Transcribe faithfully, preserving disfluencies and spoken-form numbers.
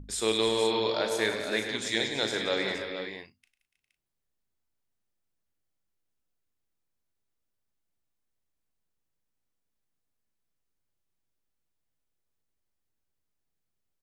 solo hacer la inclusión, sino hacerla bien.